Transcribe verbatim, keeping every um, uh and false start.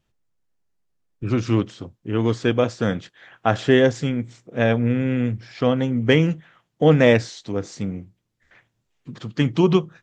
Jujutsu, eu gostei bastante. Achei assim é, um shonen bem honesto, assim. Tem tudo,